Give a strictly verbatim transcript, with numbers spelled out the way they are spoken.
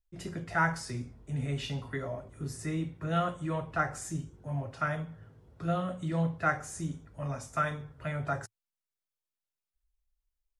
Take a taxi in Haitian Creole. You say, prends yon taxi. One more time. Prends yon taxi. One last time. Prends yon taxi.